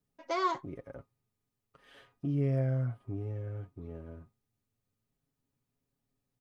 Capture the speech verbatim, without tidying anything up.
that. Yeah. Yeah, yeah, yeah.